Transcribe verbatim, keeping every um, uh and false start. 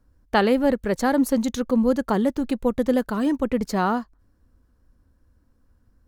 தலைவர் பிரச்சாரம் செஞ்சுட்டு இருக்கும்போது கல்ல தூக்கி போட்டதுல காயம் பட்டுடுச்சா?